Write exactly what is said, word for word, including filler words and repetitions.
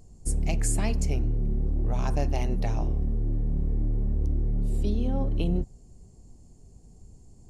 Exciting rather than dull. Feel in